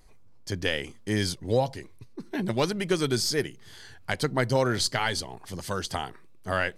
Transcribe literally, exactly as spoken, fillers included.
today is walking. And it wasn't because of the city. I took my daughter to Sky Zone for the first time. All right.